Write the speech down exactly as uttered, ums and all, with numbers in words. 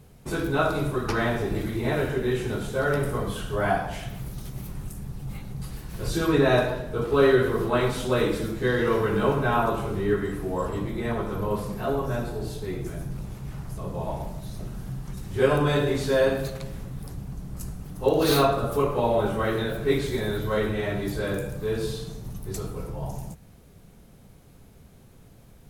He took nothing for granted. He began a tradition of starting from scratch, assuming that the players were blank slates who carried over no knowledge from the year before. He began with the most elemental statement of all. Gentlemen, he said, holding up a football in his right hand, a pigskin in his right hand, he said, this is a football.